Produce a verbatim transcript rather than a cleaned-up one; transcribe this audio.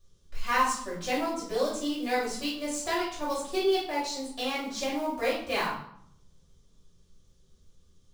Past for general debility, nervous weakness, stomach troubles, kidney infections, and general breakdown.